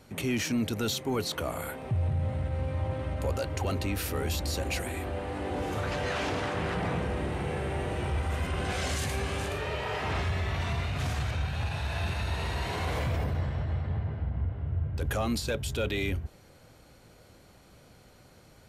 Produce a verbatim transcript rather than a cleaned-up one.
Dedication to the sports car for the twenty-first century. The concept study